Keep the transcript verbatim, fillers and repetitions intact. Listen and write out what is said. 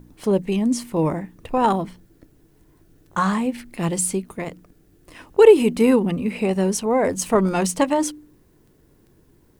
Philippians four twelve. I've got a secret. What do you do when you hear those words? For most of us,